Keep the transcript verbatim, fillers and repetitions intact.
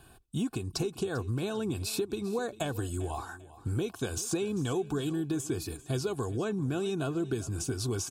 You can take care of mailing and shipping wherever you are. Make the same no-brainer decision as over one million other businesses with